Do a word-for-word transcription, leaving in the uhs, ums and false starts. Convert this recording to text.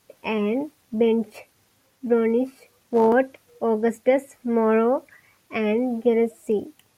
Anne, Bence, Brunius, Watt, Augustus, Morrow, and Genesee.